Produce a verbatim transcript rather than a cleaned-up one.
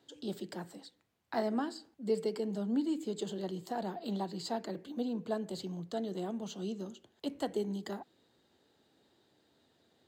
y eficaces. Además, desde que en dos mil dieciocho se realizara en la risaca el primer implante simultáneo de ambos oídos, esta técnica